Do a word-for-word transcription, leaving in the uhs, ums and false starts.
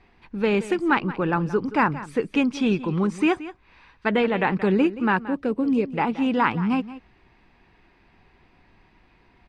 về sức mạnh của lòng dũng cảm, sự kiên trì của môn xiếc. Và đây là đoạn clip mà Quốc cơ Quốc nghiệp đã ghi lại ngay